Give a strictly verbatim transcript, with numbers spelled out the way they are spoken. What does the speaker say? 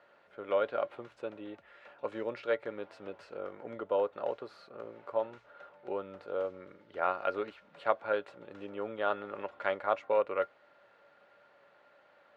Für Leute ab fünfzehn, die auf die Rundstrecke mit, mit ähm, umgebauten Autos äh, kommen. Und ähm, ja, also ich, ich habe halt in den jungen Jahren noch keinen Kartsport oder